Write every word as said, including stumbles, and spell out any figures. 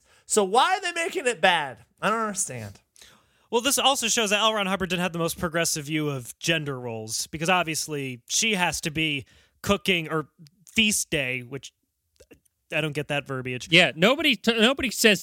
So why are they making it bad? I don't understand. Well, this also shows that L. Ron Hubbard didn't have the most progressive view of gender roles, because obviously she has to be cooking or feast day, which I don't get that verbiage. Yeah, nobody t- nobody says